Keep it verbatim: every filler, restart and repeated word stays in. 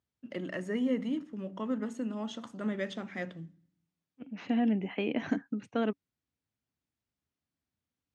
الأذية دي في مقابل بس إن هو الشخص ده ما يبعدش عن حياتهم. فعلًا دي حقيقة باستغرب